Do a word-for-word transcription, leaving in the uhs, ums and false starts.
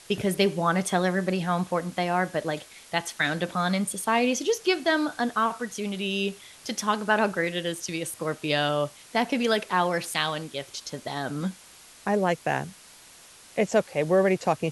because they want to tell everybody how important they are, but like that's frowned upon in society. So just give them an opportunity to talk about how great it is to be a Scorpio. That could be like our Samhain gift to them. I like that. It's okay. We're already talking